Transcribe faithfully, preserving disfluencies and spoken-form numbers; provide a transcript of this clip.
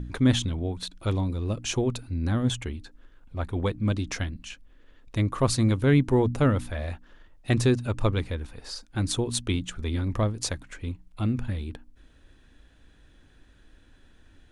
The Commissioner walked along a short and narrow street, like a wet, muddy trench, then crossing a very broad thoroughfare, entered a public edifice, and sought speech with a young private secretary, unpaid.